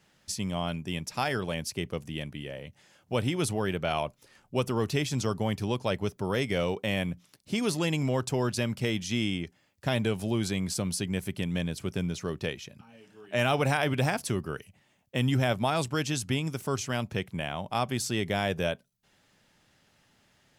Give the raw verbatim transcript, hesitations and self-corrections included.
on the entire landscape of the N B A. What he was worried about, what the rotations are going to look like with Borrego, and he was leaning more towards M K G kind of losing some significant minutes within this rotation. I agree. And I would, ha- I would have to agree. And you have Miles Bridges being the first-round pick now, obviously a guy that